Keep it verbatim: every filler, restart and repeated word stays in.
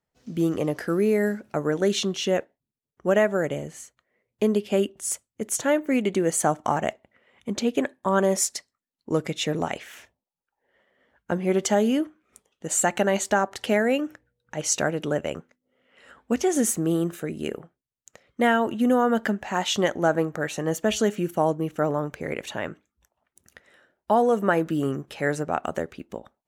being in a career, a relationship, whatever it is, indicates it's time for you to do a self-audit and take an honest look at your life. I'm here to tell you, the second I stopped caring, I started living. What does this mean for you? Now, you know I'm a compassionate, loving person, especially if you followed me for a long period of time. All of my being cares about other people.